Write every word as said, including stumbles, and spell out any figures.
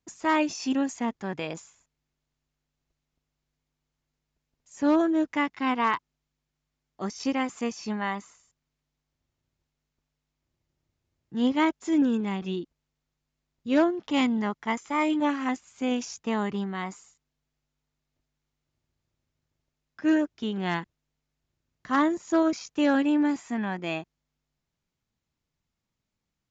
西城里です。総務課からお知らせします。にがつになり、よんけんの火災が発生しております。空気が乾燥しておりますので、